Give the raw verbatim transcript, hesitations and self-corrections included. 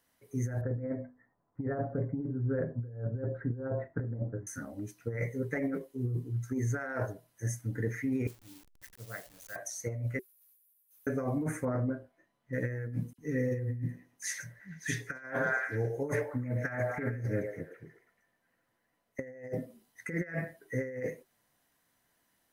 exatamente tirar partido da, da, da possibilidade de experimentação. Isto é, eu tenho utilizado a cenografia e os trabalhos nas artes cênicas de alguma forma eh, eh, testar ou, ou experimentar temas da arquitetura. Eh, se calhar eh,